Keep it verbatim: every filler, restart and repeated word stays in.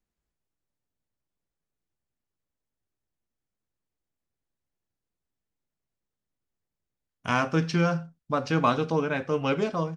À tôi chưa, bạn chưa báo cho tôi cái này tôi mới biết thôi.